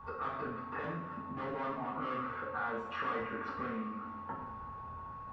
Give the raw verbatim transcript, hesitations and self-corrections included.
After the tenth, no one on earth has tried to explain.